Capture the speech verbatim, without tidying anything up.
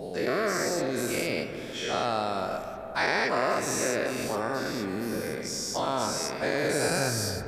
Uh, I